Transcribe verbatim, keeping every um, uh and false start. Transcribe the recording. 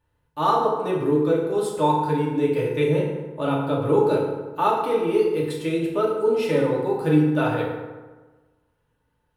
आप अपने ब्रोकर को स्टॉक खरीदने कहते हैं और आपका ब्रोकर आपके लिए एक्सचेंज पर उन शेयरों को खरीदता है।